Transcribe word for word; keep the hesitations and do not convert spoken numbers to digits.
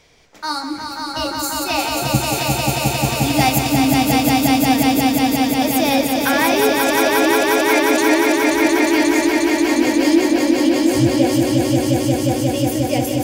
Um, it says, you guys, you guys, guys, guys, guys, guys, guys, guys, guys, guys, it says, I am